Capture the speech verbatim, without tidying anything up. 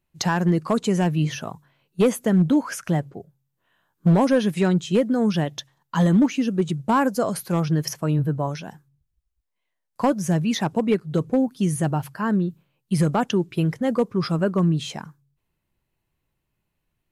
Czarny kocie Zawiszo, jestem duch sklepu. Możesz wziąć jedną rzecz, ale musisz być bardzo ostrożny w swoim wyborze. Kot Zawisza pobiegł do półki z zabawkami i zobaczył pięknego pluszowego misia.